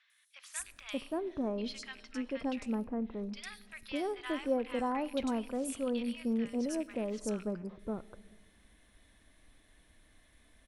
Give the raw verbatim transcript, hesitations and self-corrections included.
If someday you should come to my country, do not forget that I would have great joy in seeing any of those who have read this book.